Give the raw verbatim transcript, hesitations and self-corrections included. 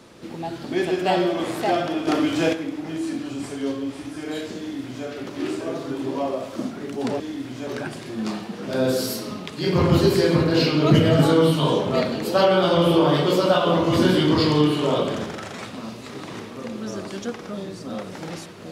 Ми детально розглянули на бюджетній комісії дуже серйозно всі ці речі, і бюджетна комісія розглядувала погоди, і бюджетна комісія. Є пропозиція про те, що ми прийняли за основу. Ставлю на голосування. Хто за дану пропозицію, прошу голосувати. Ми за бюджет проголосували.